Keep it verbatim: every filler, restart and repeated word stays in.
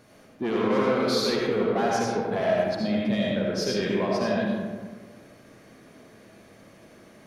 The Arroyo Seco bicycle path is maintained by the City of Los Angeles.